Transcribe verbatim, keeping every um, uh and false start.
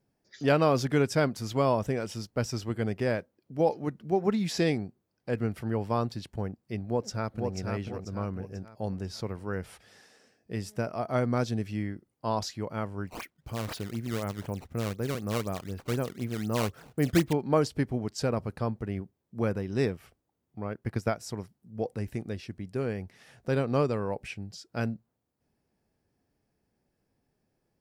Yeah, no, it was a good attempt as well. I think that's as best as we're going to get. What would what what are you seeing, Edmund, from your vantage point in what's happening what's in happening, Asia at the moment in, on this sort of riff? Is that I, I imagine if you ask your average person, even your average entrepreneur, they don't know about this. They don't even know. I mean, people, most people would set up a company where they live, right? Because that's sort of what they think they should be doing. They don't know there are options. And